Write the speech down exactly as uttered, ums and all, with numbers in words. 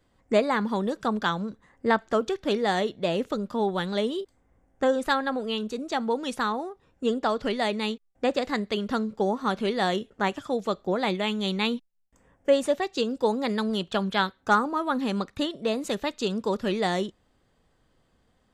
để làm hồ nước công cộng, lập tổ chức thủy lợi để phân khu quản lý. Từ sau năm một nghìn chín trăm bốn mươi sáu, những tổ thủy lợi này đã trở thành tiền thân của hội thủy lợi tại các khu vực của Đài Loan ngày nay. Vì sự phát triển của ngành nông nghiệp trồng trọt có mối quan hệ mật thiết đến sự phát triển của thủy lợi.